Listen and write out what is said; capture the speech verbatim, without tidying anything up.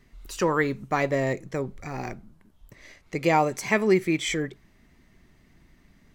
story by the the uh, the gal that's heavily featured